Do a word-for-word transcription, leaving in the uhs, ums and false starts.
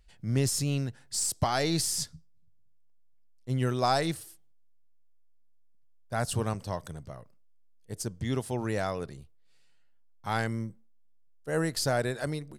missing spice in your life. That's what I'm talking about. It's a beautiful reality. I'm very excited. I mean,